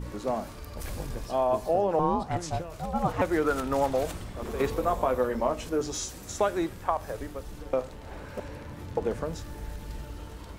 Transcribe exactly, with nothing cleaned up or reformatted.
design. Uh, all in all, a little heavier than a normal base, but not by very much. There's a slightly top heavy, but uh, a difference.